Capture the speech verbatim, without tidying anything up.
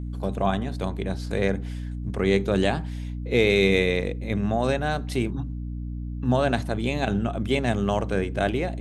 cuatro años, tengo que ir a hacer un proyecto allá. Eh, en Módena, sí, Módena está bien al, no- bien al norte de Italia